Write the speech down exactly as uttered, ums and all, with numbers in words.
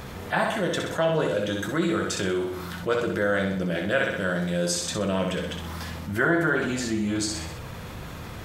accurate to probably a degree or two what the bearing, the magnetic bearing is to an object. Very, very easy to use.